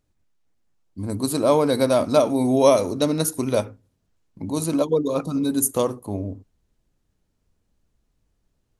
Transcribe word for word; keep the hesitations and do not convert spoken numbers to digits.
من الجزء الاول يا جدع، لا وهو قدام الناس كلها. الجزء الاول وقتل نيد ستارك و...